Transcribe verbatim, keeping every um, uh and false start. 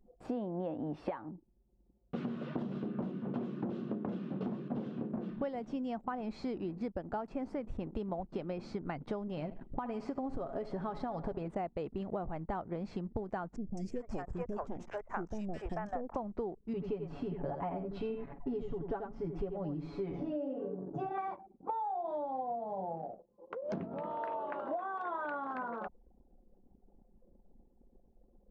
纪念意象。为了纪念花莲市与日本高千穗田地盟姐妹市满周年，花莲市公所二十号上午特别在北滨外环道人行步道自强街头停车场举办了同舟共渡、遇见契合 I N G 艺术装置揭幕仪式。请揭幕！哇！